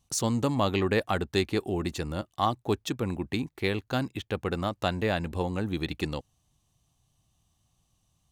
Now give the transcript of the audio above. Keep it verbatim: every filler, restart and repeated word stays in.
സ്വന്തം മകളുടെ അടുത്തേക്ക് ഓടിച്ചെന്ന് ആ കൊച്ചു പെൺകുട്ടി കേൾക്കാൻ ഇഷ്ടപ്പെടുന്ന തന്റെ അനുഭവങ്ങൾ വിവരിക്കുന്നു.